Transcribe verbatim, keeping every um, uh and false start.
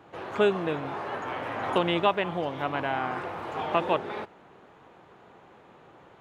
ครึ่งหนึ่งตรงนี้ก็เป็นห่วงธรรมดาปรากฏ